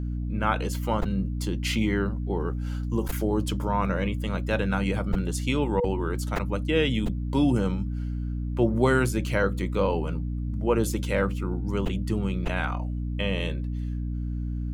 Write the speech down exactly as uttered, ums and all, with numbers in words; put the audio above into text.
not as fun to cheer or look forward to Braun or anything like that. And now you have him in this heel role where it's kind of like, yeah, you boo him, but where does the character go? And what is the character really doing now? And